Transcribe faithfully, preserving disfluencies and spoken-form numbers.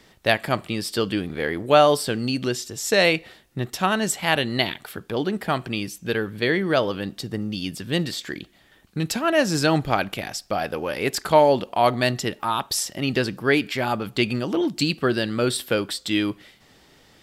That company is still doing very well, so needless to say, Natan has had a knack for building companies that are very relevant to the needs of industry. Natan has his own podcast, by the way. It's called Augmented Ops, and he does a great job of digging a little deeper than most folks do